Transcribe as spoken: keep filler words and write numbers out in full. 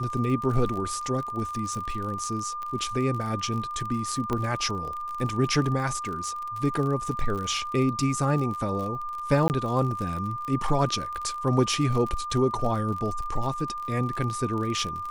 that the neighborhood were struck with these appearances, which they imagined to be supernatural, and Richard Masters, vicar of the parish, a designing fellow, founded on them a project from which he hoped to acquire both profit and consideration.